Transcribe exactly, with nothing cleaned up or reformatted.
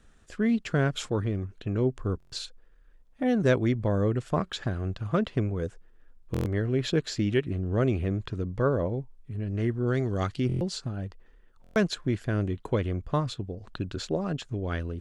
three traps for him to no purpose, and that we borrowed a foxhound to hunt him with, but merely succeeded in running him to the burrow in a neighboring rocky hillside, whence we found it quite impossible to dislodge the wily